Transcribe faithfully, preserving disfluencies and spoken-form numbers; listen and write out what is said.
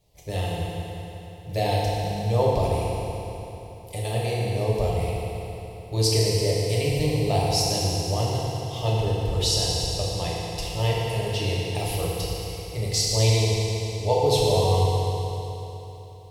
then that nobody, and I mean nobody, was going to get anything less than one hundred percent of my time, energy, and effort in explaining what was wrong,